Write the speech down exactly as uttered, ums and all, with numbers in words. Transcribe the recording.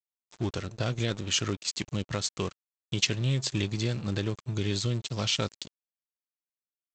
хутор, да оглядывая широкий степной простор, не чернеются ли где на далеком горизонте лошадки.